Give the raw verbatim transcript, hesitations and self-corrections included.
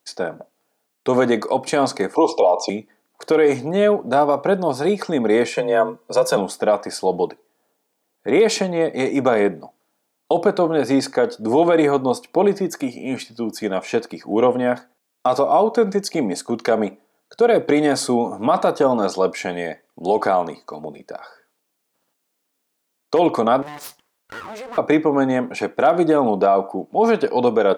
systému. To vedie k občianskej frustrácii, v ktorej hnev dáva prednosť rýchlym riešeniam za cenu straty slobody. Riešenie je iba jedno. Opätovne získať dôveryhodnosť politických inštitúcií na všetkých úrovniach, a to autentickými skutkami, ktoré prinesú hmatateľné zlepšenie v lokálnych komunitách. Toľko na dnes. A pripomeniem, že pravidelnú dávku môžete odoberať